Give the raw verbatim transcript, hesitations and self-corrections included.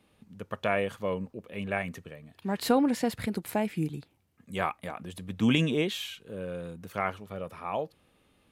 de partijen gewoon op één lijn te brengen. Maar het zomerreces begint op vijf juli. Ja, ja, dus de bedoeling is, uh, de vraag is of hij dat haalt.